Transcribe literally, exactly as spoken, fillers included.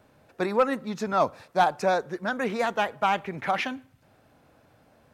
But he wanted you to know that, uh, remember he had that bad concussion?